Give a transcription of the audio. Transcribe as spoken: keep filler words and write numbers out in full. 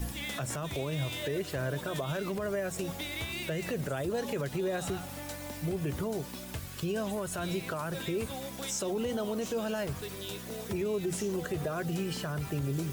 असां पोएं हफ़्ते शहर खां ॿाहिरि घुमण वियासीं त हिकु ड्राइवर खे वठी वियासीं। मूं ॾिठो कीअं हो असांजी कार खे सवले नमूने पियो हलाए। इहो ॾिसी मूंखे ॾाढी शांती मिली।